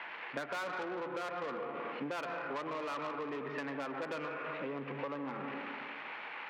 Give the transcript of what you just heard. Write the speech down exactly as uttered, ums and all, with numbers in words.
Dakar ko wuro dartol Ndar wonno lamorgo leydi Sénégal gadano e yonto koloñal